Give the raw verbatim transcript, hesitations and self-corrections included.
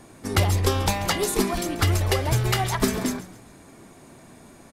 ليس واحد ولكن الأقدم.